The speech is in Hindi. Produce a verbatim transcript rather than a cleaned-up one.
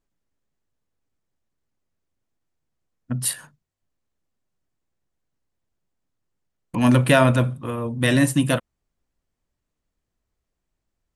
अच्छा। तो मतलब क्या, मतलब बैलेंस नहीं कर।